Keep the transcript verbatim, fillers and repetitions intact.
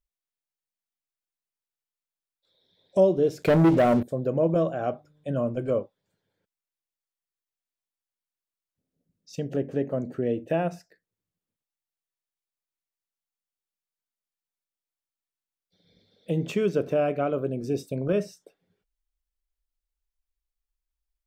All this can be done from the mobile app and on the go. Simply click on Create Task, and choose a tag out of an existing list,